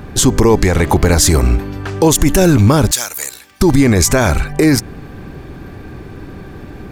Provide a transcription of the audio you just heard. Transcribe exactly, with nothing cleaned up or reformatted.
su propia recuperación. Hospital Mar Charbel. Tu bienestar es